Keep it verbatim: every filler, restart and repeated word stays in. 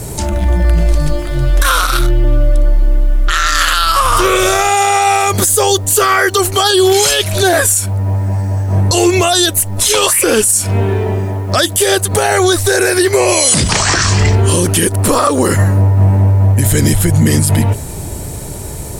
I'm so tired of my weakness! All my excuses! I can't bear with it anymore! I'll get power, even if it means be